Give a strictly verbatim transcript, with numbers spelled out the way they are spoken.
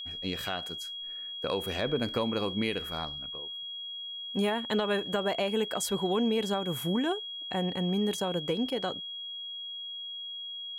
en je gaat het erover hebben, dan komen er ook meerdere verhalen naar boven. Ja, en dat we, dat we eigenlijk, als we gewoon meer zouden voelen en, en minder zouden denken, dat,